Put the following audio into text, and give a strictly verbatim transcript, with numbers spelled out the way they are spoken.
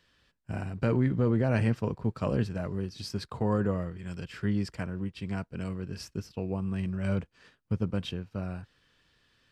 Uh, but we but we got a handful of cool colors of that, where it's just this corridor, you know, the trees kind of reaching up and over this this little one lane road with a bunch of uh,